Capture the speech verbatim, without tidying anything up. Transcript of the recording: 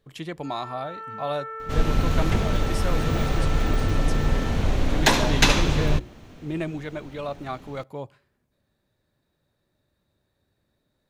určitě pomáhají, hmm. ale jde o to, kam ty se rozhodneš v té zkušenosti. My jsme věděli, že my nemůžeme udělat nějakou jako